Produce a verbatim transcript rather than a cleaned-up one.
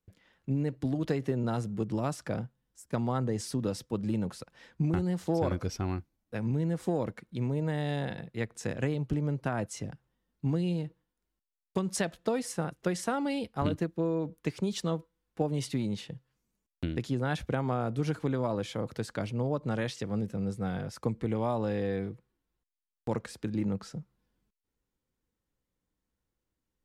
Не плутайте нас, будь ласка, з командою Sudas под Linux. Ми а, не форк. Це не те саме. Ми не форк, і ми не, як це, реімплементація. Ми концепт той, той самий, але, mm. типу, технічно повністю інші. Mm. Такі, знаєш, прямо дуже хвилювали, що хтось каже, ну от, нарешті вони там, не знаю, скомпілювали форк з-під Linux.